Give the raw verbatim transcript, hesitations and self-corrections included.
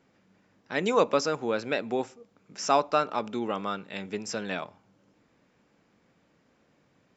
I knew a person who has met both Sultan Abdul Rahman and Vincent Leow